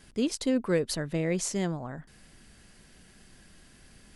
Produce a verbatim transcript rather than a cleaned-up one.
These two groups are very similar.